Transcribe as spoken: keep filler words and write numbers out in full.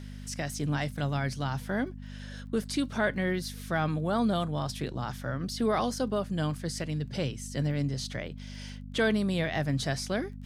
discussing life at a large law firm with two partners from well-known Wall Street law firms who are also both known for setting the pace in their industry. Joining me are Evan Chesler,